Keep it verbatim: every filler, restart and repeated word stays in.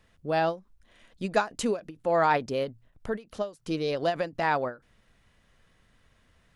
Well, you got to it before I did, pretty close to the eleventh hour.